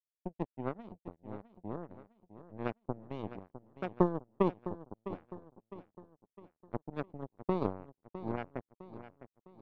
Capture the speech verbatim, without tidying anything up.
Successivamente, nella commedia, stato spesso, la prima atmosfera,